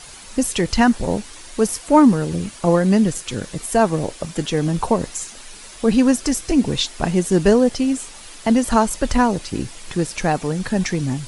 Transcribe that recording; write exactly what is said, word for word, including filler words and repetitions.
Mister Temple was formerly our minister at several of the German courts, where he was distinguished by his abilities and his hospitality to his travelling countrymen.